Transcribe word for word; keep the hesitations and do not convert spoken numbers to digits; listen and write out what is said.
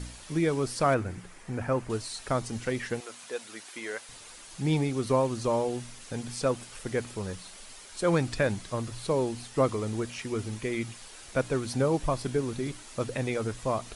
Leah was silent in the helpless concentration of deadly fear. Mimi was all resolve and self-forgetfulness, so intent on the soul struggle in which she was engaged that there was no possibility of any other thought.